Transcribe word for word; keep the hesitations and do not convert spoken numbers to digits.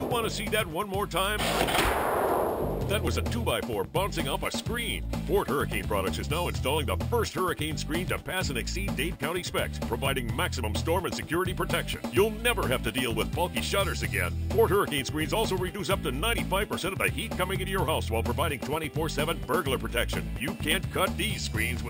Want to see that one more time? That was a two by four bouncing off a screen. Ford Hurricane Products is now installing the first hurricane screen to pass and exceed Dade County specs, providing maximum storm and security protection. You'll never have to deal with bulky shutters again. Ford Hurricane screens also reduce up to ninety-five percent of the heat coming into your house while providing twenty-four seven burglar protection. You can't cut these screens with